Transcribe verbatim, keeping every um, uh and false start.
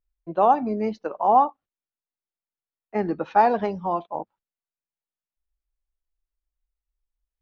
Gean dei minister ôf en de befeiliging hâldt op.